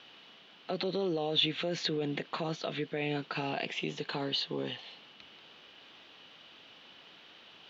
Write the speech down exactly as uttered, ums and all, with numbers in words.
A total loss refers to when the cost of repairing a car exceeds the car's worth.